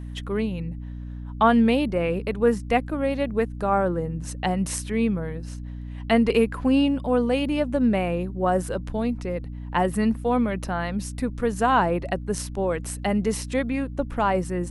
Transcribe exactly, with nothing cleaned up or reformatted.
green. On May Day, it was decorated with garlands and streamers, and a Queen or Lady of the May was appointed, as in former times, to preside at the sports and distribute the prizes